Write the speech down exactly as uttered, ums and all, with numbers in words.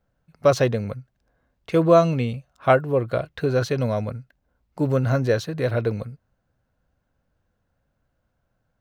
बासायदोंमोन, थेवबो आंनि हार्ड वर्कआ थोजासे नङामोन। गुबुन हान्जायासो देरहादोंमोन।